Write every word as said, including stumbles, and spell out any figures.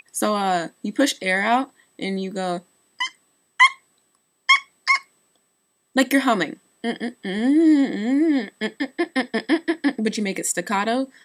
So uh, you push air out and you go like you're humming, but you make it staccato.